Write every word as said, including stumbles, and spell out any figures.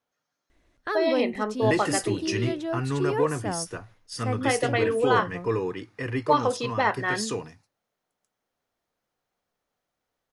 ก็ยังเห็นทำตัวปกติ Le testuggini hanno una buona vista, sanno distinguere forme, colori e riconoscono anche persone.